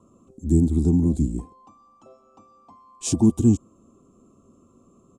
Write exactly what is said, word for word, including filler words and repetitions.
dentro da melodia. Chegou trans